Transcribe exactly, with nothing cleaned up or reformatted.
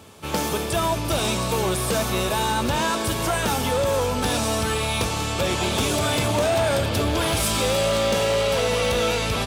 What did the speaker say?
But don't think for a second I'm out to drown your memory. Baby, you ain't worth the whiskey.